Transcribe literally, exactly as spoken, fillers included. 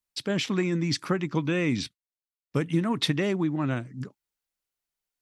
especially in these critical days. But, you know, today we want to